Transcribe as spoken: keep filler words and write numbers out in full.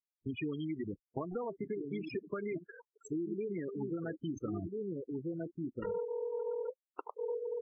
Ничего не видели. Вандалов теперь ищет полиция. Заявление уже написано. Заявление уже написано.